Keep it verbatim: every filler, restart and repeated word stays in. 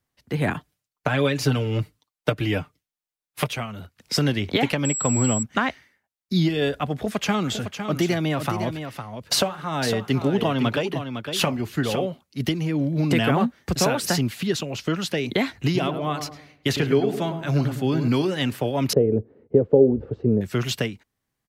det her. Der er jo altid nogen, der bliver fortørnet. Sådan er det. Ja. Det kan man ikke komme udenom. Nej. I, uh, apropos fortørnelse, fortørnelse, og det der med at farve, op, med at farve op, så har så den gode dronning Margrethe, Margrethe, som jo fylder år i den her uge, hun nærmer på sin firs års fødselsdag, ja. lige akkurat. Jeg skal love for, at hun har fået noget af en foromtale her forud for sin fødselsdag.